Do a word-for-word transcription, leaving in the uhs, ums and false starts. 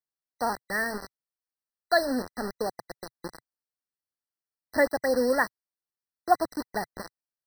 ก่อนหน้าก็ยังเห็นทำตัวแบบนี้เธอจะไปรู้ล่ะว่าเขาคิดแบบไหน